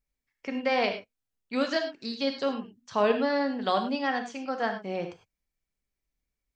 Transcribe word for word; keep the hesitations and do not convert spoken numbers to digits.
근데 요즘 이게 좀 젊은 러닝하는 친구들한테